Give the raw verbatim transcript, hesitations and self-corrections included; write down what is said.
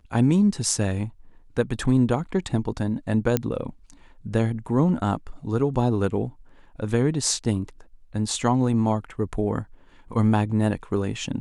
I mean to say that between Doctor Templeton and Bedloe there had grown up, little by little, a very distinct and strongly marked rapport or magnetic relation.